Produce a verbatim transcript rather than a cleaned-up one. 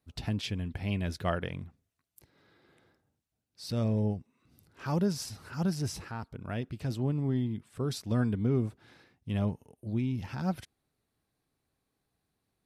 tension and pain as guarding. So how does how does this happen, right? Because when we first learn to move, you know, we have